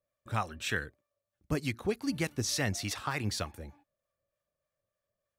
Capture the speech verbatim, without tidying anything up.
collared shirt, but you quickly get the sense he's hiding something.